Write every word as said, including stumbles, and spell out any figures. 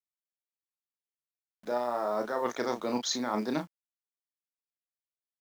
ده جبل كده في جنوب سيناء عندنا.